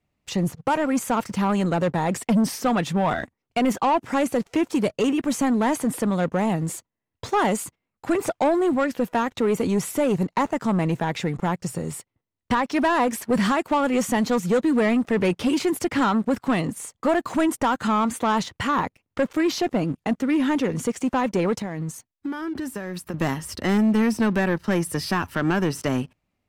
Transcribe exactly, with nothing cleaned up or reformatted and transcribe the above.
buttery soft Italian leather bags, and so much more. And is all priced at fifty to eighty percent less than similar brands. Plus, Quince only works with factories that use safe and ethical manufacturing practices. Pack your bags with high-quality essentials you'll be wearing for vacations to come with Quince. Go to quince.com slash pack for free shipping and three hundred sixty-five day returns. Mom deserves the best, and there's no better place to shop for Mother's Day